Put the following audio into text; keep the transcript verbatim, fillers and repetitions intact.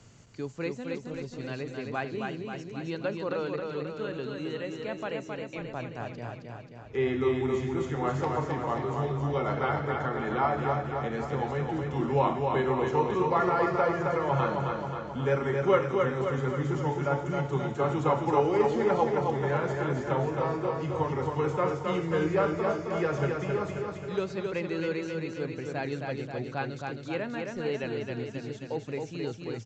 que ofrecen los profesionales de Valle escribiendo al correo electrónico de los líderes que aparecen en pantalla. Eh, los municipios que más están participando son Bugalacán, Candelaria, en este momento y Tuluá, pero los otros van a estar trabajando. Les recuerdo que nuestros servicios son gratuitos, muchachos, aprovechen las oportunidades que les estamos dando y con respuestas inmediatas y asertivas. Los emprendedores y microempresarios vallecaucanos que quieran acceder a los beneficios ofrecidos por